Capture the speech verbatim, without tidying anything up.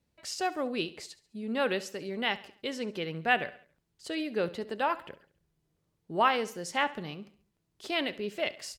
next several weeks, you notice that your neck isn't getting better, so you go to the doctor. Why is this happening? Can it be fixed?